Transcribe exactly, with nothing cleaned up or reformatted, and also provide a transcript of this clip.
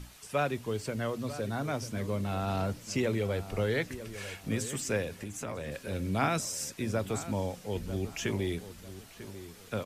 Stvari koje se ne odnose na nas, nego na cijeli ovaj projekt, nisu se ticale nas i zato smo odlučili